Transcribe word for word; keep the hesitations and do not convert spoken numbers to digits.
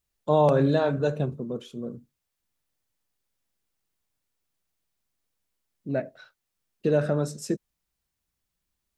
اه اللاعب ده كان في برشلونة. لا. كده خمس ست.